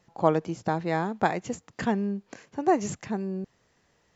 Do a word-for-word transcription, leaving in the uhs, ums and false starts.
quality stuff ya but I just can't sometimes I just can't